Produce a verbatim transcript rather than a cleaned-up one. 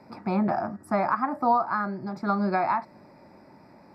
Commander. So I had a thought um, not too long ago. Actually,